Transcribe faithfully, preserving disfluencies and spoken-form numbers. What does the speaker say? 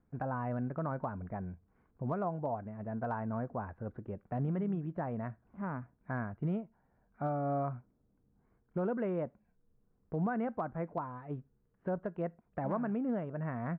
อันตรายมันก็น้อยกว่าเหมือนกันผมว่าลองบอร์ดเนี่ยอาจจะอันตรายน้อยกว่าเซิร์ฟสเก็ตแต่อันนี้ไม่ได้มีวิจัยนะค่ะอ่าทีนี้เอ่อโรลเลอร์เบลดผมว่าอันนี้ปลอดภัยกว่าไอ้เซิร์ฟสเก็ตแต่ว่ามันไม่เหนื่อยปัญหา